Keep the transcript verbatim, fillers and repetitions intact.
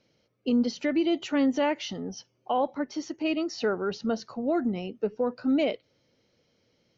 In distributed transactions, all participating servers must coordinate before commit.